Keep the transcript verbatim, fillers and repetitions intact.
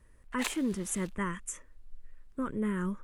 I shouldn't have said that. Not now.